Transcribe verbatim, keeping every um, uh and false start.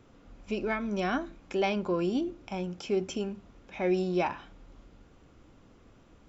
Vikram Nair Glen Goei and Quentin Pereira